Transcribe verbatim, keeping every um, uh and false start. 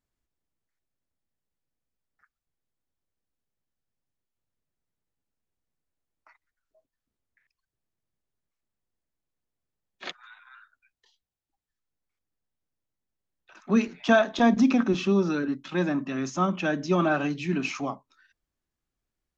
Oui, tu as, tu as dit quelque chose de très intéressant. Tu as dit on a réduit le choix.